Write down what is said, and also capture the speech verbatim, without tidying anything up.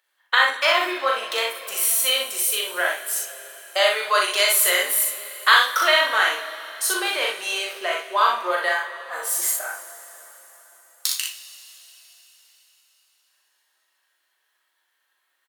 And everybody get the same the same rights. Everybody get sense and clear mind to make them behave like one brother and sister.